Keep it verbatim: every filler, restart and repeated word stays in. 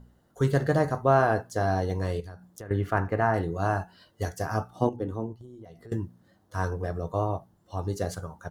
คุยกันก็ได้ครับว่าจะยังไงครับ จะ รีฟัน ก็ได้ หรือว่าอยากจะอัปห้องเป็นห้องที่ใหญ่ขึ้น ทางโรงแรมเราก็พร้อมที่จะสนองครับ